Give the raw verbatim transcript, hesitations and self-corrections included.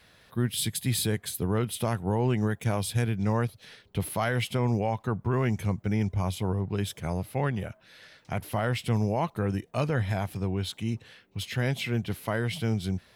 Route sixty-six, the Roadstock Rolling Rick House headed north to Firestone Walker Brewing Company in Paso Robles, California. At Firestone Walker, the other half of the whiskey was transferred into Firestone's